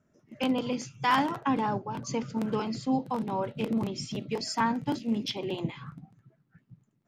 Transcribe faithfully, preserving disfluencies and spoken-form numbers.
En el estado Aragua se fundó en su honor el municipio Santos Michelena.